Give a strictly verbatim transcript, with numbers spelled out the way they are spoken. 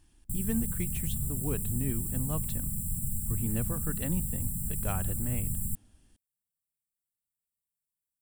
Even the creatures of the wood knew and loved him, for he never hurt anything that God had made.